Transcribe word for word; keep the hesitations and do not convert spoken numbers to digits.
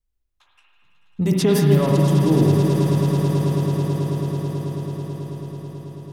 Ndị Chelsea nyere ọtụtụ goolu.